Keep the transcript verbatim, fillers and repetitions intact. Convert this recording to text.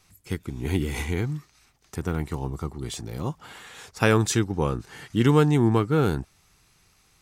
겠군요. 예. 대단한 경험을 갖고 계시네요. 사영칠구 번 이루마님 음악은